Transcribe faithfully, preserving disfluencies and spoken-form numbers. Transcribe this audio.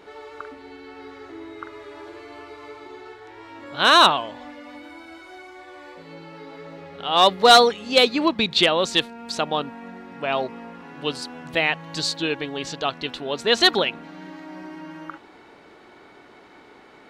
Wow. Uh, well, yeah, you would be jealous if someone, well, was that disturbingly seductive towards their sibling.